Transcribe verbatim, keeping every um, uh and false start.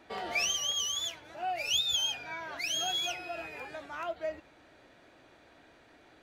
மாவு பேசி